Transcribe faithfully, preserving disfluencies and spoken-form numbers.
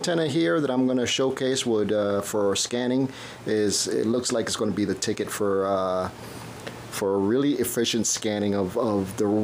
antenna here that I'm going to showcase would uh, for scanning is, it looks like it's going to be the ticket for uh, for really efficient scanning of, of the